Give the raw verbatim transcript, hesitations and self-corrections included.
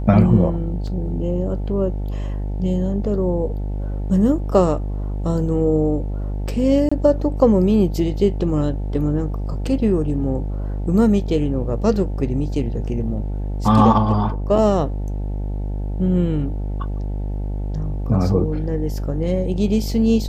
なるほど。うん、そうね。あとはね、なんだろう。まあ、なんか、あの、競馬とかも見に連れてってもらっても、なんかかけるよりも、馬見てるのが、パドックで見てるだけでも好きだったりとあか、うん、なんあ、かなるほど。そんなですかね。イギリスに